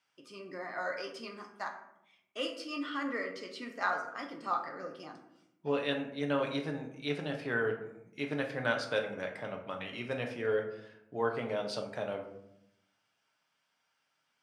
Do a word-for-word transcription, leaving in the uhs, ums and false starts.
eighteen grand or eighteen that eighteen hundred to two thousand. I can talk. I really can. Well, and you know, even even if you're even if you're not spending that kind of money, even if you're working on some kind of